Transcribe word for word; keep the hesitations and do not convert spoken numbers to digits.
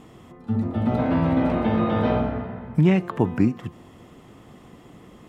Μια εκπομπή του